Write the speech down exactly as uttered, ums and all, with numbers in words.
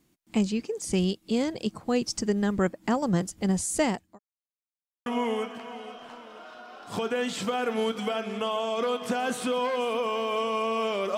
As you can see, n equates to the number of elements in a set.